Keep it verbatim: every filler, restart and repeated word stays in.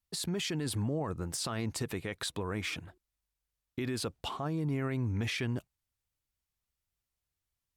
This mission is more than scientific exploration. It is a pioneering mission